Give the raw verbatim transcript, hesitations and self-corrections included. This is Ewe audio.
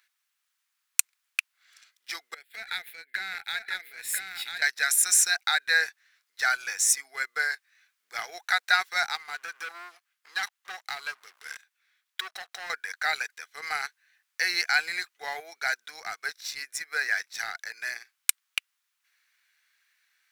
Dzogbeƒe ave gã aɖe me si tsidzadza sesẽ aɖe dza le si wɔe be gbeawo katã ƒe amadedewo nyakpɔ ale gbegbe. To kɔkɔ ɖeka le teƒe ma eye alilikpoawo gado abe tsie di be yeadza ene.